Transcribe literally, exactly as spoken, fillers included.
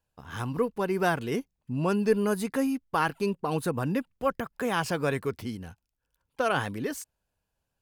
हाम्रो परिवारले मन्दिर नजिकै पार्किङ पाउँछ भन्ने पटक्कै आशा गरेको थिइनँ, तर हामीले